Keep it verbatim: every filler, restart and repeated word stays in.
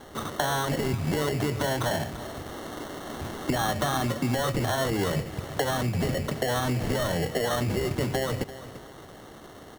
on a really good phone call. Now, if I'm Mark in Hollywood, or I'm Dick, or I'm Joe, or I'm Jason Forrest,